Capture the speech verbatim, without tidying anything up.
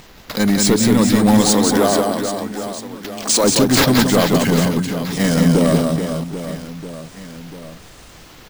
And he said, you know, do you want a summer job? So I took a summer job with him, and uh,